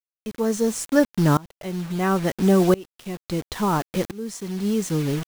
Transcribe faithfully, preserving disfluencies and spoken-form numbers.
It was a slip knot, and now that no weight kept it taut, it loosened easily.